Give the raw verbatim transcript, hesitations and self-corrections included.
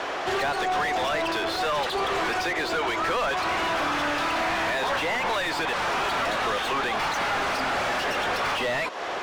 got the green light to sell the tickets that we could as Jang lays it in after eluding Jang.